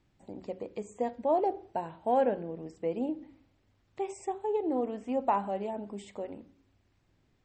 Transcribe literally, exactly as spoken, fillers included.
که به استقبال بهار و نوروز بریم، قصه های نوروزی و بهاری هم گوش کنیم.